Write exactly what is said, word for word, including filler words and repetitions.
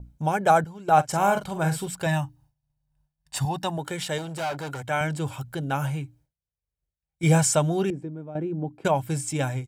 मां ॾाढो लाचारु थो महसूसु कयां, छो त मूंखे शयुनि जा अघ घटाइण जो हक़ नाहे। इहा समूरी ज़िमेवारी मुख्य आफ़ीस जी आहे।